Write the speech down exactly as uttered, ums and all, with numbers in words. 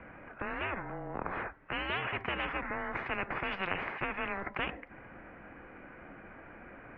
L'amour. L'art est à la romance à l'approche de la Saint-Valentin.